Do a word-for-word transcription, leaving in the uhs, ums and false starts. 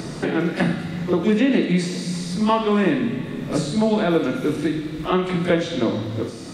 Um, but within it, you smuggle in a small element of the unconventional,